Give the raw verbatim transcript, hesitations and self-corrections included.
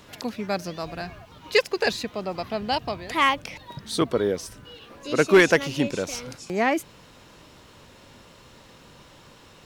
Kufi bardzo dobre. Dziecku też się podoba, prawda? Powiedz. Tak. Super jest. Brakuje takich imprez. Ja jest